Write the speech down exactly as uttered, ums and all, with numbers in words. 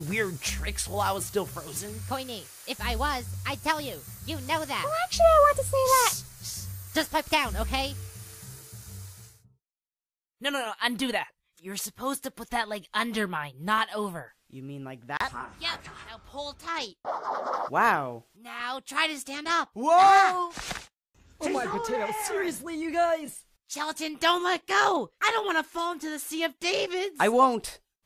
weird tricks while I was still frozen? Coiny, if I was, I'd tell you. You know that. Well, actually, I want to say that. Shh, shh. Just pipe down, okay? No, no, no, undo that. You're supposed to put that leg under mine, not over. You mean like that? Yep, now pull tight. Wow. Now try to stand up. Whoa! Ah! Oh my potato, seriously, you guys? Gelatin, don't let go! I don't want to fall into the Sea of Davids! I won't!